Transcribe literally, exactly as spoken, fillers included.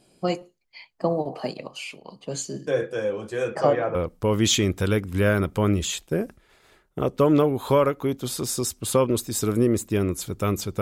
会跟我朋友说，就是对对，我觉得重要的по-висше интелект влияе на по-нисшите, а то много хора, които са със способности сравними с тия на Цветан Цветанов